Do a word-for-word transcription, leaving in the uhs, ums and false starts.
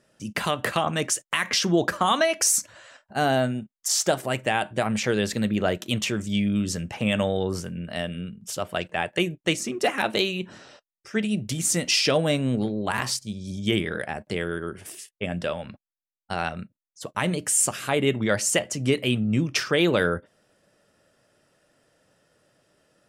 D C Comics actual comics, um, stuff like that. I'm sure there's going to be like interviews and panels and, and stuff like that. They they seem to have a pretty decent showing last year at their fandom. Um, so I'm excited. We are set to get a new trailer